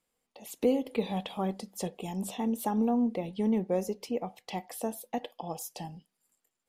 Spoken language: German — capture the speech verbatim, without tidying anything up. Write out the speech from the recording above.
Das Bild gehört heute zur Gernsheim-Sammlung der University of Texas at Austin.